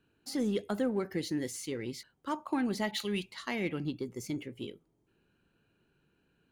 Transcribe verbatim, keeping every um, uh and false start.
As to the other workers in this series, Popcorn was actually retired when he did this interview.